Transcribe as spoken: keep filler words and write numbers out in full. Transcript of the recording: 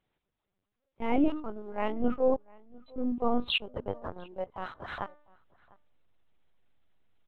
دریا خانم رنگ رو چون باز شده بزنم به تخت خط.